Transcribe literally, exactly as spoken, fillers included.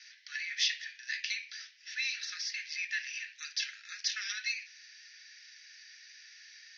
بريه بشكل ذكي. وفي خاصية جديدة اللي هي الألترا. الألترا هذه